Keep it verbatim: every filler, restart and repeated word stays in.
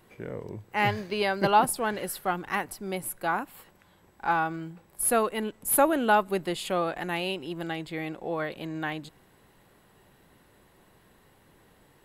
Cool. And the um, the last one is from at Miss Goth. Um, so in so in love with the show, and I ain't even Nigerian or in Niger.